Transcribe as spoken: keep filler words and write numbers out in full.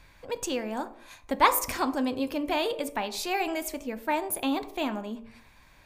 material, the best compliment you can pay is by sharing this with your friends and family.